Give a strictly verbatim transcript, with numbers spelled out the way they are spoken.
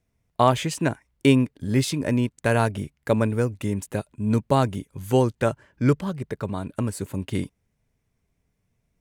ꯑꯥꯁꯤꯁꯅ ꯏꯪ ꯂꯤꯁꯤꯡ ꯑꯅꯤ ꯇꯔꯥꯒꯤ ꯀꯃꯟꯋꯦꯜꯊ ꯒꯦꯝꯁꯇ ꯅꯨꯄꯥꯒꯤ ꯚꯣꯜꯠꯇ ꯂꯨꯄꯥꯒꯤ ꯇꯀꯃꯥꯟ ꯑꯃꯁꯨ ꯐꯪꯈꯤ꯫